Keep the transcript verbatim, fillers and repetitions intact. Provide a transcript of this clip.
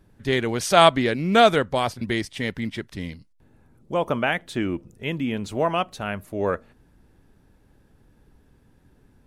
Data Wasabi, another Boston-based championship team. Welcome back to Indians warm-up time for